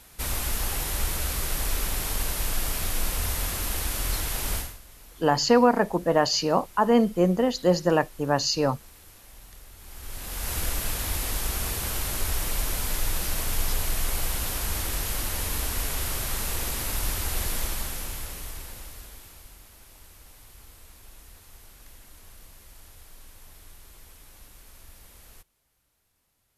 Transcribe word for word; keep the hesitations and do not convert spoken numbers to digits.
La seva recuperació ha d'entendre's des de l'activació.